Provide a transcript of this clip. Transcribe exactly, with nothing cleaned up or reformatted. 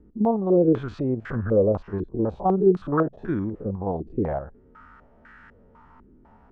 Among the letters received from her illustrious correspondents were two from Voltaire.